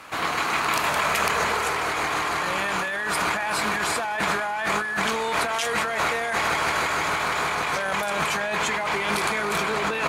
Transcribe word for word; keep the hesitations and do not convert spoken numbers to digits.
And there's the passenger side drive rear dual tires right there. Fair amount of tread. Check out the undercarriage a little bit.